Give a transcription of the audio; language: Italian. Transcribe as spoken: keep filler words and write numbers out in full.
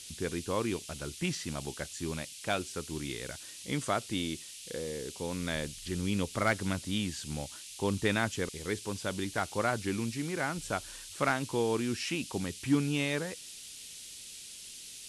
un territorio ad altissima vocazione calzaturiera. E infatti eh, con genuino pragmatismo, con tenacia e responsabilità, coraggio e lungimiranza, Franco riuscì come pioniere